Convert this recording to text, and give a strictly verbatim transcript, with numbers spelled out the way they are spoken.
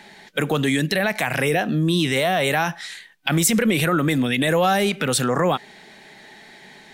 Pero cuando yo entré a la carrera, mi idea era... A mí siempre me dijeron lo mismo, dinero hay, pero se lo roban.